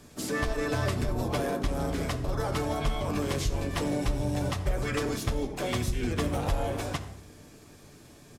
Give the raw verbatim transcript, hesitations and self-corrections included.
Every day we smoke, can you see it in my eyes?